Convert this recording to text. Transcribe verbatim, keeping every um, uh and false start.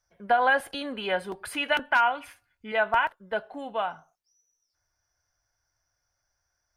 de les Índies Occidentals llevat de Cuba.